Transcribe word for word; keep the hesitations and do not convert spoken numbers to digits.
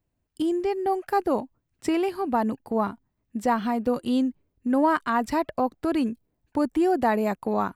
ᱤᱧᱨᱮᱱ ᱱᱚᱝᱠᱟ ᱫᱚ ᱪᱮᱞᱮᱦᱚᱸ ᱵᱟᱹᱱᱩᱜ ᱠᱚᱣᱟ ᱡᱟᱦᱟᱸᱭ ᱫᱚ ᱤᱧ ᱱᱚᱶᱟ ᱟᱡᱷᱟᱴ ᱚᱠᱛᱚ ᱨᱮᱧ ᱯᱟᱹᱛᱭᱟᱹᱣ ᱫᱟᱲᱮ ᱟᱠᱚᱣᱟ ᱾